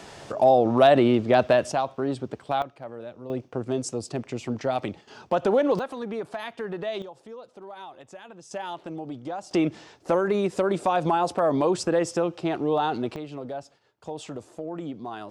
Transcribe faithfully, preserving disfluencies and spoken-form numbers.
Already, you've got that south breeze with the cloud cover that really prevents those temperatures from dropping. But the wind will definitely be a factor today. You'll feel it throughout. It's out of the south and will be gusting thirty, thirty-five miles per hour most of the day. Still can't rule out an occasional gust closer to forty miles.